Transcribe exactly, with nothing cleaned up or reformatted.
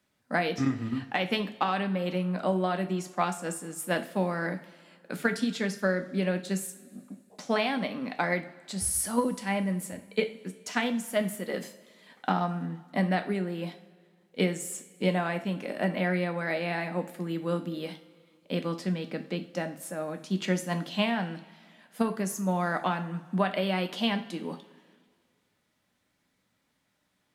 Right. Mm-hmm. I think automating a lot of these processes that for for teachers, for, you know, just planning are just so time and it, time sensitive. Um, and that really is, you know, I think an area where A I hopefully will be able to make a big dent. So teachers then can focus more on what A I can't do.